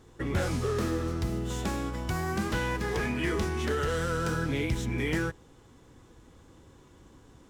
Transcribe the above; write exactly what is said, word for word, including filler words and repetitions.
remembers when your journey's near.